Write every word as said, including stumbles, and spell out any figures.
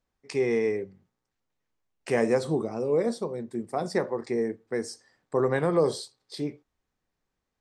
que, que hayas jugado eso en tu infancia, porque pues por lo menos los chicos